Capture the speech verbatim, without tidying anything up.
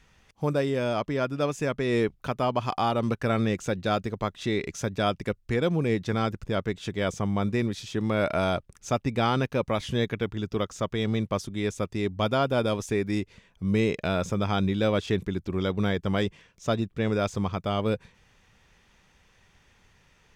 හොඳයි අපි අද දවසේ අපේ කතාබහ ආරම්භ කරන්නේ එක්සත් ජාතික පක්ෂයේ එක්සත් ජාතික පෙරමුණේ ජනාධිපති අපේක්ෂකයා සම්බන්ධයෙන් විශේෂයෙන්ම සති ගානක ප්‍රශ්නයකට පිළිතුරක් සපයමින් පසුගිය සතියේ බදාදා දවසේදී මේ සඳහා නිල වශයෙන් පිළිතුරු ලැබුණා. ඒ තමයි සජිත් ප්‍රේමදාස මහතාව